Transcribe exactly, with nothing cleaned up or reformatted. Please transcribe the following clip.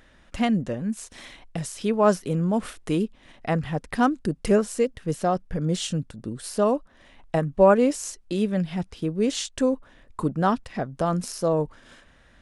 attendance, as he was in Mufti and had come to Tilsit without permission to do so, and Boris, even had he wished to, could not have done so